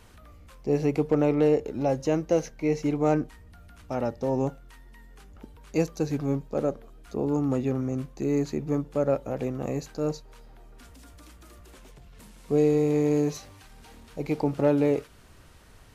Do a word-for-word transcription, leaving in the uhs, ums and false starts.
Entonces hay que ponerle las llantas que sirvan para todo. Estas sirven para todo, mayormente sirven para arena. Estas pues hay que comprarle